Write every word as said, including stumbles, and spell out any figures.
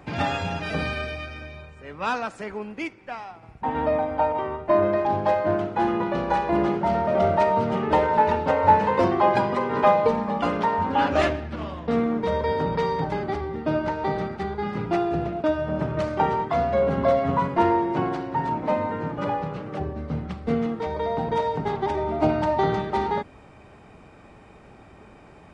Se va la segundita.